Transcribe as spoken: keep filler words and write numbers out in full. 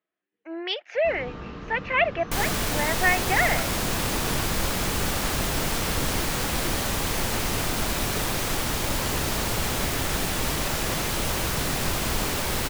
Me too, so I try to get points wherever I go.